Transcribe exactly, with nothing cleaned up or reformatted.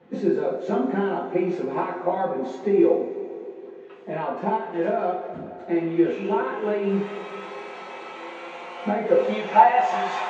This is a, some kind of piece of high carbon steel, and I'll tighten it up and you slightly make a few passes